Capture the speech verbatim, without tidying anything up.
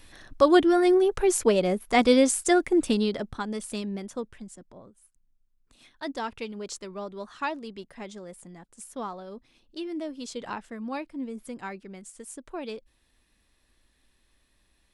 but would willingly persuade us that it is still continued upon the same mental principles. A doctrine which the world will hardly be credulous enough to swallow, even though he should offer more convincing arguments to support it,